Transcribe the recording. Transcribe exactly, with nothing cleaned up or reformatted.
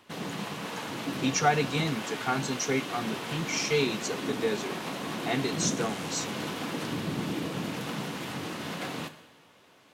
He tried again to concentrate on the pink shades of the desert and its stones.